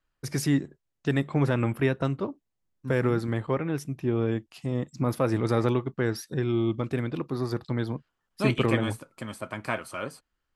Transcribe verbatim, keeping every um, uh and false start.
Es que sí, tiene como, o sea, no enfría tanto, pero Ujú. es mejor en el sentido de que es más fácil. O sea, es algo que pues el mantenimiento lo puedes hacer tú mismo, No, sin y que no problema. está, que no está tan caro, ¿sabes?